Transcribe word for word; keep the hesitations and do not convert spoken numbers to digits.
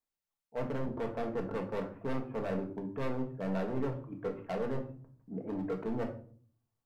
Otra importante proporción son agricultores, ganaderos y pescadores en pequeñas